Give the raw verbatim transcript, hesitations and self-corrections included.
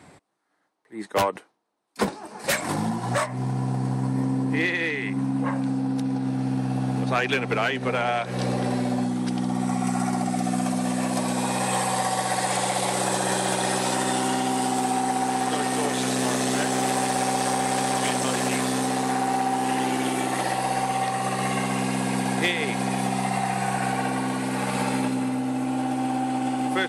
Please God. Yay! Was island a bit high, but uh hey.